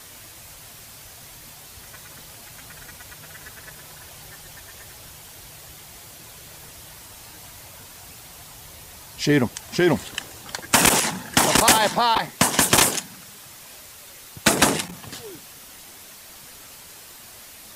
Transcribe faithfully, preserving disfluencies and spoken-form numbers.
Shoot him, shoot him. Up high, up high.